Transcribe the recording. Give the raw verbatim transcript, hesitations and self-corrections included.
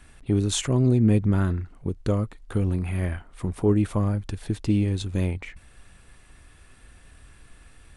He was a strongly made man with dark curling hair, from forty-five to fifty years of age.